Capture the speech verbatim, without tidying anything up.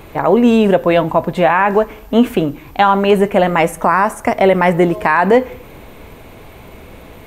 o livro, apoiar um copo de água, enfim, é uma mesa que ela é mais clássica, ela é mais delicada.